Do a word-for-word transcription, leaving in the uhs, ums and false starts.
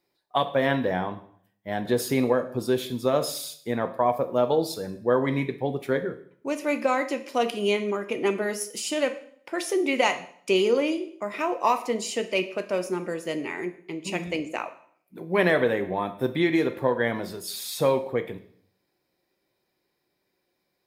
up and down, and just seeing where it positions us in our profit levels and where we need to pull the trigger. With regard to plugging in market numbers, should a person do that daily, or how often should they put those numbers in there and, and check mm-hmm. things out? Whenever they want. The beauty of the program is it's so quick and